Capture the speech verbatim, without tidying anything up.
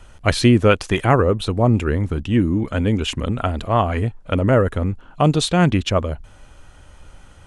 I see that the Arabs are wondering that you, an Englishman, and I, an American, understand each other.